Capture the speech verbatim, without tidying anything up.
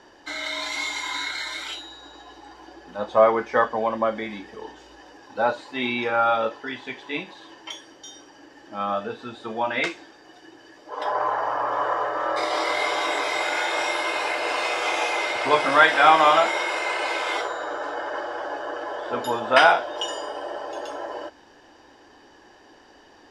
And that's how I would sharpen one of my B D tools. That's the uh, three sixteenths. Uh, this is the one eighth. Just looking right down on it. Simple as that.